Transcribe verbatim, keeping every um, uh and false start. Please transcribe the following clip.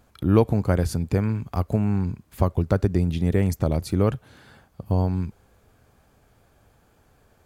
locul în care suntem, acum Facultatea de Inginerie a Instalațiilor, um,